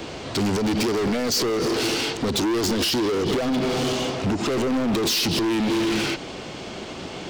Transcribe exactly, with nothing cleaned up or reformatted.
të një vendi tjetër nesër me tryezën e Këshillit Evropian, duke vënë në Shqipërinë